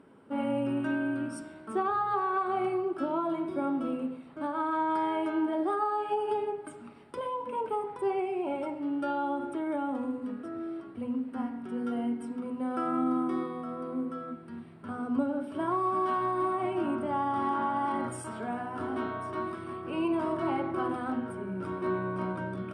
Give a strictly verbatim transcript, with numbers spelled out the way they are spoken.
Time calling from me, I'm the light, blinking at the end of the road. Blink back to let me know I'm a fly that's trapped in a web, but I'm